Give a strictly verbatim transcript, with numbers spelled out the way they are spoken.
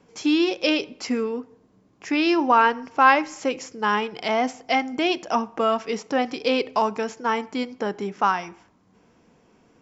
T eight two three one five six nine S and date of birth is twenty eight August nineteen thirty five